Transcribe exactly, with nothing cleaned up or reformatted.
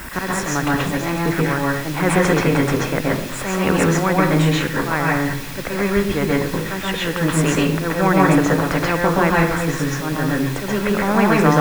had someone as a hand before and hesitated to tip it, saying it was more than they should require, but they repeated with fresh urgency their warnings about the terrible high prices of London until we could only resolve